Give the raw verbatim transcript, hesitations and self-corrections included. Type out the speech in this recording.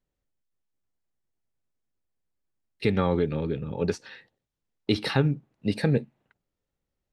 Genau, genau, genau. Und das, ich kann, ich kann mir